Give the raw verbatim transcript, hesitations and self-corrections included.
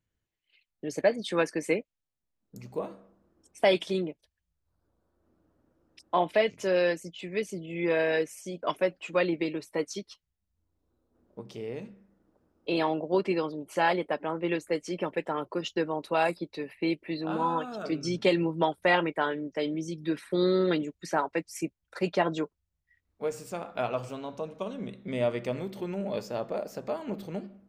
Je sais pas si tu vois ce que c'est? Du quoi? Cycling. En fait, heu, si tu veux, c'est du, heu, si en fait, tu vois les vélos statiques? OK. Et en gros, tu es dans une salle et tu as plein de vélos statiques. En fait, tu as un coach devant toi qui te fait plus ou moins qui Ah! te dit Mmh. quel mouvement faire, mais tu as un tu as une musique de fond et du coup, ça en fait, c'est très cardio. Ouais, c'est ça. Alors j'en ai entendu parler, mais, mais avec un autre nom. euh, Ça a pas, ça a pas un autre nom?